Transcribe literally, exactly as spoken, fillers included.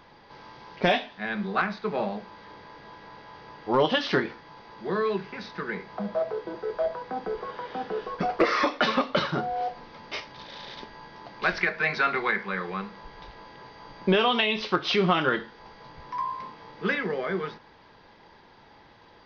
Okay. And last of all, world history. World history. Let's get things underway, player one. Middle names for two hundred. Leroy was